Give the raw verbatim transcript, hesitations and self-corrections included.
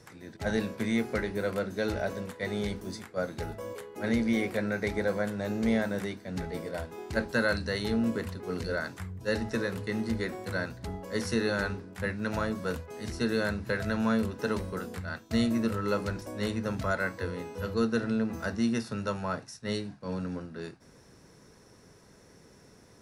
அதில் பிரியப்படுகிறவர்கள் அதன் கனியை புசிப்பார்கள். மனைவியை கண்டடைகிறவன் நன்மையானதை கண்டடைகிறான், கர்த்தரால் தயவும் பெற்றுக்கொள்கிறான். தரித்திரன் கெஞ்சி கேட்கிறான், ஐஸ்வர்யவான் கடினமாய் ஐஸ்வர்யவான் கடினமாய் உத்தரவு கொடுக்கிறான். சிநேகிதர் உள்ளவன் சிநேகிதம் பாராட்டவேன், சகோதரனிலும் அதிக சொந்தமாய் சிநேகிப்பவனும் உண்டு.